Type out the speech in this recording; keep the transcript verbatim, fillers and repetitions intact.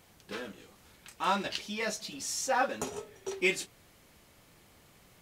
Damn you. On the P S T seven, it's